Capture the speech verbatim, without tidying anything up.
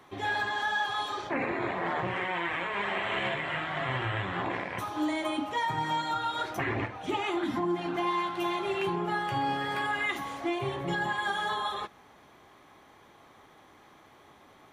Let it go. Can't hold it back anymore. Let it go.